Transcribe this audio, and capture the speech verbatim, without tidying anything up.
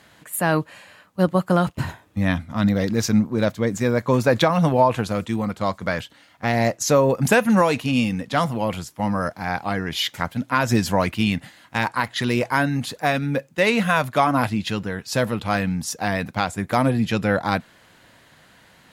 So we'll buckle up. Yeah, anyway, listen, we'll have to wait and see how that goes. Uh, Jonathan Walters, I do want to talk about. Uh, so himself and Roy Keane, Jonathan Walters, former uh, Irish captain, as is Roy Keane, uh, actually, and um, they have gone at each other several times uh, in the past. They've gone at each other at